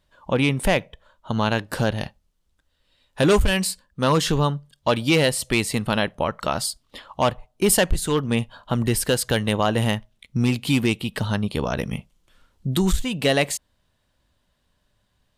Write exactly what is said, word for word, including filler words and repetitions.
और ये इनफैक्ट हमारा घर है। हेलो फ्रेंड्स, मैं हूं शुभम और ये है स्पेस इनफिनाइट पॉडकास्ट। और इस एपिसोड में हम डिस्कस करने वाले हैं मिल्की वे की कहानी के बारे में। दूसरी गैलेक्सी